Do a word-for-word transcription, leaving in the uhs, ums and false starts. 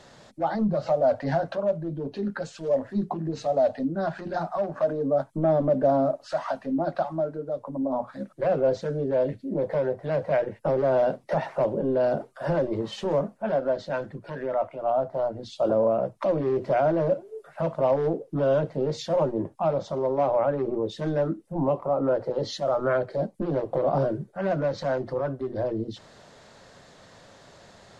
وعند صلاتها تردد تلك السور في كل صلاة نافلة أو فريضة ما مدى صحة ما تعمل، جزاكم الله خير. لا بأس بذلك، إذا كانت لا تعرف أو لا تحفظ إلا هذه السور فلا بأس أن تكرر قراءتها في الصلوات. قوله تعالى فاقرأوا ما تيسر منه، قال صلى الله عليه وسلم ثم اقرأ ما تيسر معك من القرآن، فلا بأس أن تردد هذه السور.